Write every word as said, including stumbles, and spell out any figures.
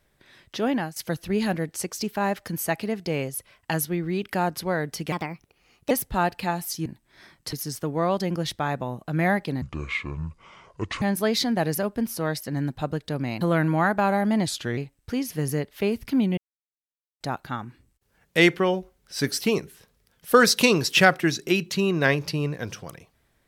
Join us for three hundred sixty-five consecutive days as we read God's Word together. This podcast uses the World English Bible, American Edition, a translation that is open source and in the public domain. To learn more about our ministry, please visit faith community dot com. April sixteenth. First Kings chapters eighteen, nineteen, and twenty.